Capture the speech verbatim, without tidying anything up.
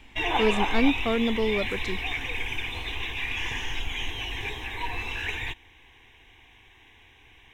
It was an unpardonable liberty.